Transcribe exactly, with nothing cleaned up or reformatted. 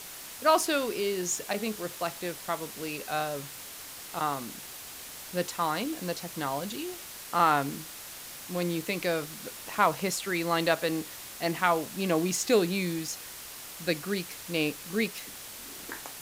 It also is, I think, reflective probably of, um, the time and the technology. Um, when you think of how history lined up and and how, you know, we still use the Greek name Greek